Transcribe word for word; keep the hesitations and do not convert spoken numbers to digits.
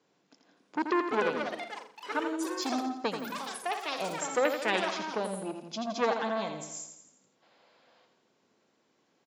Putu piring, ham cimping, and stir-fried chicken with ginger onions.